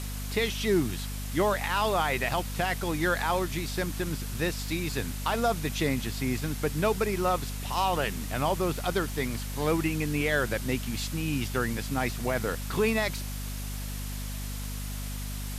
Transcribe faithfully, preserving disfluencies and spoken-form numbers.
Tissues, your ally to help tackle your allergy symptoms this season. I love the change of seasons, but nobody loves pollen and all those other things floating in the air that make you sneeze during this nice weather. Kleenex